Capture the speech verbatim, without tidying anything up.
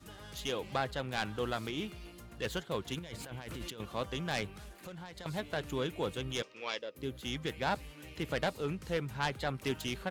triệu ba trăm ngàn đô la Mỹ. Để xuất khẩu chính ngạch sang hai thị trường khó tính này, hơn hai trăm héc ta chuối của doanh nghiệp ngoài đạt tiêu chí Việt Gáp thì phải đáp ứng thêm hai trăm tiêu chí khác